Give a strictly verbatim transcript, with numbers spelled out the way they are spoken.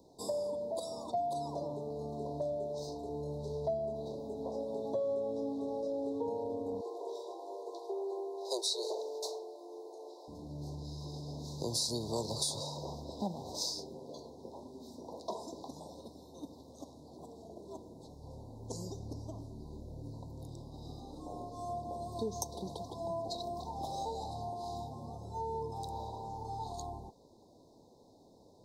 Hemşire. Hemşire bir bardak su. Tamam. Dur, dur, dur, dur.